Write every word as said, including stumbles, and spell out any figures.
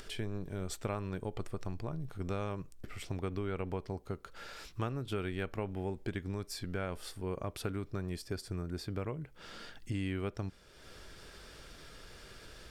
Очень странный опыт в этом плане, когда в прошлом году я работал как менеджер, и я пробовал перегнуть себя в абсолютно неестественную для себя роль. И в этом